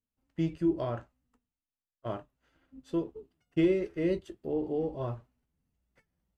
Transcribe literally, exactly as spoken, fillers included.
P Q R R. So K H O O R.